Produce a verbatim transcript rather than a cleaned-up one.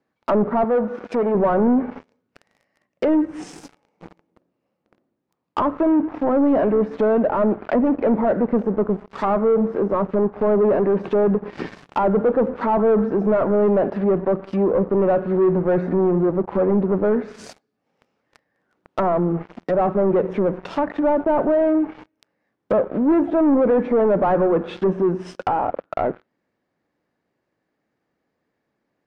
Um, Proverbs thirty-one is often poorly understood. Um, I think in part because the book of Proverbs is often poorly understood. Uh, the book of Proverbs is not really meant to be a book you open it up, you read the verse, and you live according to the verse. Um, it often gets sort of talked about that way. But wisdom literature in the Bible, which this is uh, a